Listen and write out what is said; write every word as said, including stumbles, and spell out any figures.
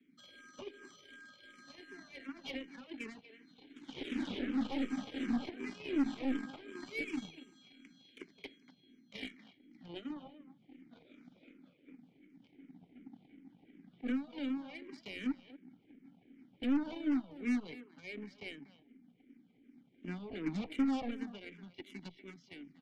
I'll get it. I'll get it. I'll get it. Hello? No, no, I understand. No, no, really, I understand. No, no, you two are with it, but I have to check up to him soon.